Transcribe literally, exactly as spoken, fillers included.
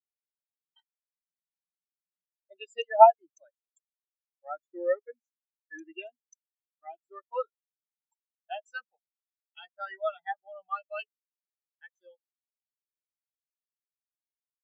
And just hit your high-beam plate. Garage door opens, hit it again, garage door closes. That's simple. I tell you what, I have one on my bike. Actually,